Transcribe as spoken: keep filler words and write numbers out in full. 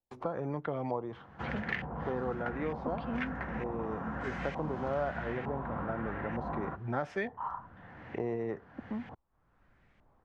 él nunca va a morir, pero la diosa okay. eh, está condenada a ir reencarnando, digamos que nace, eh, uh-huh.